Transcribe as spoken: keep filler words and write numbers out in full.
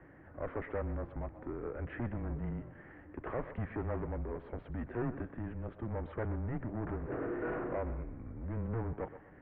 verstanden dass man äh, Entscheidungen die getroffen die für alle man der Sensibilität die hast du am Sven nie geworden ähm, doch